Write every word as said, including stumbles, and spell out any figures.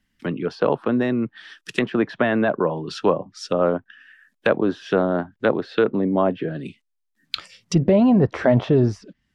yourself, and then potentially expand that role as well. So that was uh, that was certainly my journey. Did being in the trenches